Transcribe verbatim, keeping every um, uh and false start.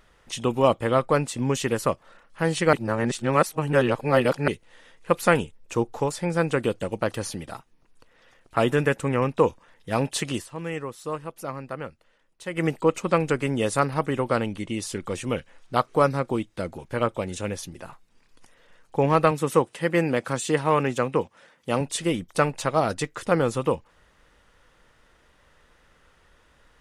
지도부와 백악관 집무실에서 한 시간 이상의 협상이 좋고 생산적이었다고 밝혔습니다. 바이든 대통령은 또 양측이 선의로서 협상한다면 책임있고 초당적인 예산 합의로 가는 길이 있을 것임을 낙관하고 있다고 백악관이 전했습니다. 공화당 소속 케빈 메카시 하원 의장도 양측의 입장차가 아직 크다면서도